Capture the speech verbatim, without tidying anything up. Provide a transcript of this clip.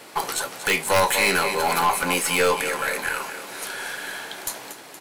Oh, there's a big volcano going off in Ethiopia right now.